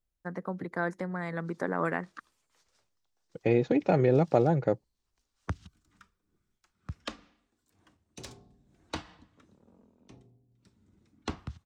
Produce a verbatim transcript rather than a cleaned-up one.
bastante complicado el tema del ámbito laboral. Eso y también la palanca.